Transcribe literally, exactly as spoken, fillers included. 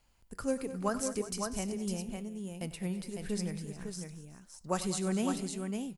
The clerk at once dipped his pen in the ink, and turning to the prisoner, he asked, "What is your name?"